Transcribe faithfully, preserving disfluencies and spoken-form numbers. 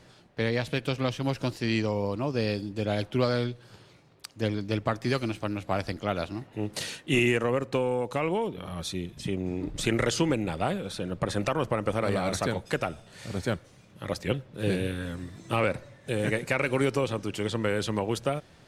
pero hay aspectos que los hemos concedido, ¿no? de, de la lectura del, del, del partido que nos, nos parecen claras, ¿no? Y Roberto Calvo, así, sin, sin resumen nada, ¿eh? Sin presentarnos para empezar allá a saco. ¿Qué tal? Arrastión. Arrastión. Sí. Eh, a ver, eh, que, que ha recorrido todo Santucho, que eso me, eso me gusta.